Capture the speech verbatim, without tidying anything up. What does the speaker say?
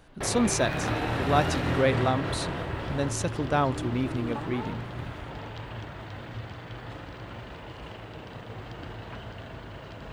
At sunset, they lighted the great lamps and then settled down to an evening of reading.